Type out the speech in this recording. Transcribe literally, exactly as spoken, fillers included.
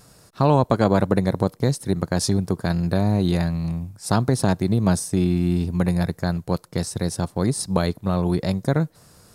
Halo, apa kabar pendengar podcast? Terima kasih untuk Anda yang sampai saat ini masih mendengarkan podcast Reza Voice, baik melalui Anchor